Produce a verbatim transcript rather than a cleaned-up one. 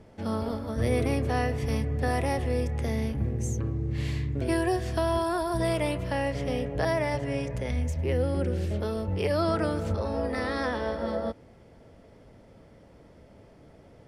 Oh, it ain't perfect, but everything's beautiful. It ain't perfect, but everything's beautiful, beautiful now.